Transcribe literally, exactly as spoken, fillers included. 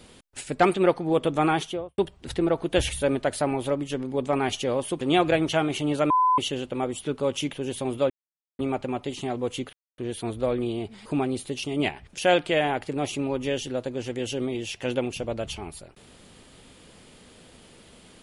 W tamtym roku było to dwanaście osób, w tym roku też chcemy tak samo zrobić, żeby było dwanaście osób. Nie ograniczamy się, nie zamykamy się, że to ma być tylko ci, którzy są zdolni matematycznie albo ci, którzy są zdolni humanistycznie. Nie. Wszelkie aktywności młodzieży, dlatego że wierzymy, iż każdemu trzeba dać szansę.